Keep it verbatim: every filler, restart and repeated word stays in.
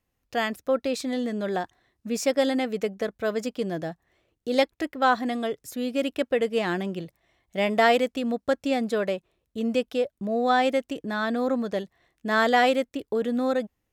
ട്രാൻസ്പോർട്ടേഷനിൽ നിന്നുള്ള വിശകലന വിദഗ്ധർ പ്രവചിക്കുന്നത്, ഇലക്ട്രിക് വാഹനങ്ങൾ സ്വീകരിക്കപ്പെടുകയാണെങ്കിൽ രണ്ടായിരത്തിമുപ്പത്തിയഞ്ചോടെ ഇന്ത്യക്ക് മൂവായിരത്തിനാനൂറ് മുതൽ നാലായിരത്തിഒരുന്നൂറ്